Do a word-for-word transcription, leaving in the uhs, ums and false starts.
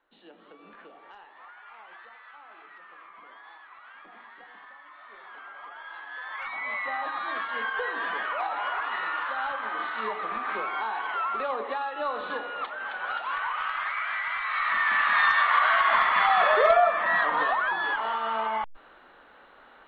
是很可爱，二加二也是很可爱，三加三是很可爱，四加四是更可爱，五加五是很可爱，六加六是